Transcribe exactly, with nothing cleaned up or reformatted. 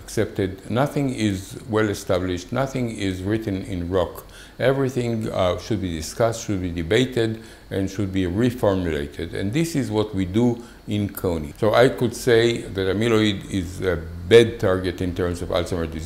accepted. Nothing is well established. Nothing is written in rock. Everything uh, should be discussed, should be debated, and should be reformulated. And this is what we do in Kony. So I could say that amyloid is a bad target in terms of Alzheimer's disease.